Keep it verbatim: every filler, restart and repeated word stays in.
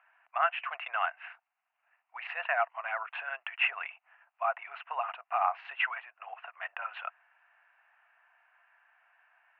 March twenty-ninth. We set out on our return to Chile by the Uspallata Pass situated north of Mendoza.